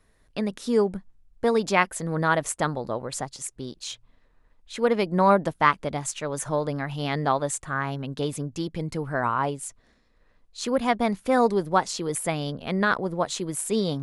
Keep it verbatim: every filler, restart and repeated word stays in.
In the cube, Billy Jackson would not have stumbled over such a speech. She would have ignored the fact that Esther was holding her hand all this time and gazing deep into her eyes. She would have been filled with what she was saying and not with what she was seeing.